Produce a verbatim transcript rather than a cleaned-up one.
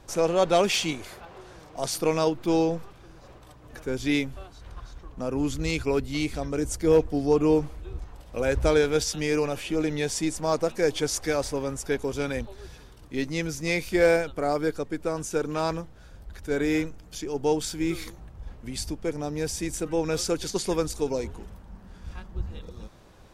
Celá řada dalších astronautů, kteří na různých lodích amerického původu létali ve vesmíru, navštívili Měsíc, má také české a slovenské kořeny. Jedním z nich je právě kapitán Cernan, který při obou svých výstupech na Měsíc sebou nesl československou vlajku.